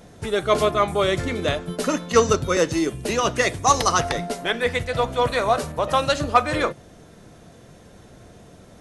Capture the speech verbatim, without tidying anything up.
Yine kapatan boya kimde? kırk yıllık boyacıyım. Diyor tek, vallahi tek. Memlekette doktor diye var, vatandaşın haberi yok.